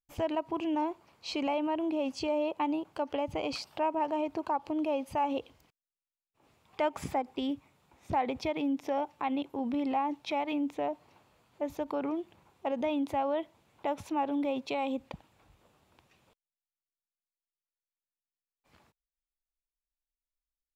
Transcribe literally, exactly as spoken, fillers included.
सरला पूर्ण शिलाई मारून घ्यायची आहे आणि कपड्याचा एक्स्ट्रा भाग आहे तो कापून घ्यायचा आहे। टक्ससाठी साडेचार इंच आणि उभीला चार इंच असं करून अर्धा इंचावर टक्स मारून घ्यायचे आहेत।